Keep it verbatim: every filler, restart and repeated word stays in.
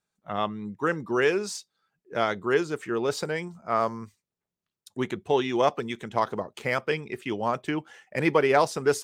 Um, Grim Grizz, uh, Grizz, if you're listening, um, we could pull you up and you can talk about camping if you want to. Anybody else in this